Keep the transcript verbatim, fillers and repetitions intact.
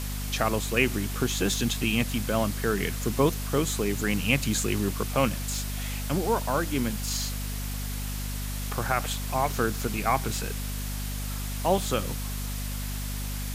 Chattel slavery persists into the antebellum period for both pro-slavery and anti-slavery proponents, and what were arguments perhaps offered for the opposite? Also,